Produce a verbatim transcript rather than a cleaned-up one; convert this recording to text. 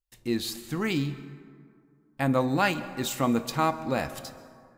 is three, and the light is from the top left.